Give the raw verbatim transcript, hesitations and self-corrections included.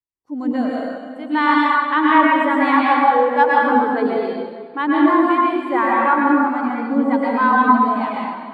खुमोनो जेब्ला आं गाज्रि जानाय आखलखौ गारथारनांगौ जायो मानोना बे फिसा गावनि खामानिखौ मोजाङै मावनो हाया।